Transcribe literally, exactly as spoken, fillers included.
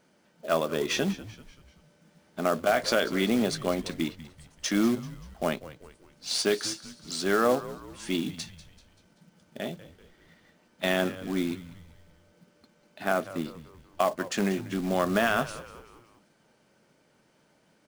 elevation, and our backside reading is going to be two point six zero feet. Okay? And we have the opportunity to do more math.